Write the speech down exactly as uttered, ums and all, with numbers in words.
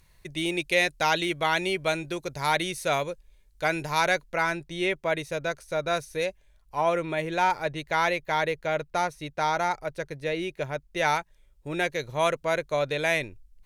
ओहि दिनकेँ तालिबानी बन्दूकधारीसभ कन्धारक प्रान्तीय परिषदक सदस्य आओर महिला अधिकार कार्यकर्ता सितारा अचकजइक हत्या हुनक घर पर कऽ देलनि।